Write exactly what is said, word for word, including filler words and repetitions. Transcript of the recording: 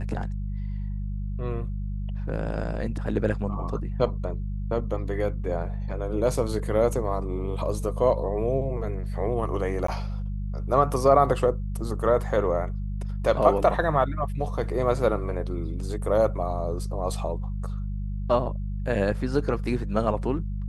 يعني. امم فانت خلي بالك من النقطه آه، دي. تبا تبا بجد يعني. انا للاسف ذكرياتي مع الاصدقاء عموما عموما قليله، انما انت الظاهر عندك شويه ذكريات حلوه يعني. طب اه اكتر والله. حاجه معلمه في مخك ايه مثلا من الذكريات مع مع اصحابك؟ اه آه، في ذكرى بتيجي في دماغي على طول.